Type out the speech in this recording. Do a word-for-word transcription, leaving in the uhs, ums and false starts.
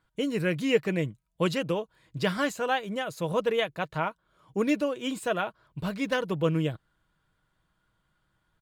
ᱤᱧ ᱨᱟᱹᱜᱤ ᱟᱠᱟᱱᱟᱧ ᱚᱡᱮᱫᱚ ᱡᱟᱦᱟᱸᱭ ᱥᱟᱞᱟᱜ ᱤᱧᱟᱹᱜ ᱥᱚᱦᱚᱫ ᱨᱮᱭᱟᱜ ᱠᱟᱛᱷᱟ, ᱩᱱᱤ ᱫᱚ ᱤᱧ ᱥᱟᱞᱟᱜ ᱵᱷᱟᱹᱜᱤᱫᱟᱨ ᱫᱚ ᱵᱟᱹᱱᱩᱭᱟ ᱾